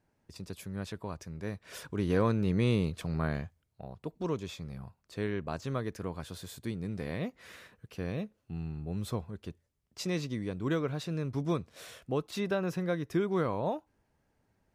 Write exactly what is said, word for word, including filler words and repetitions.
진짜 중요하실 것 같은데 우리 예원님이 정말 어, 똑 부러주시네요. 제일 마지막에 들어가셨을 수도 있는데 이렇게 음, 몸소 이렇게 친해지기 위한 노력을 하시는 부분 멋지다는 생각이 들고요.